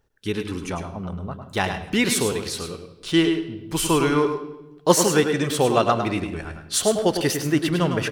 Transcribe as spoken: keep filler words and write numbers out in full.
geri duracağım anlamına gelmiyor. Bir sonraki soru ki bu soruyu asıl beklediğim sorulardan biriydi bu yani. Son podcast'imde iki bin on beş